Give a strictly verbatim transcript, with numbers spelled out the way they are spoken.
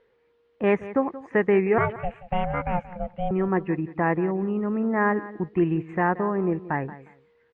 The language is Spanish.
Esto se debió al sistema de escrutinio mayoritario uninominal utilizado en el país.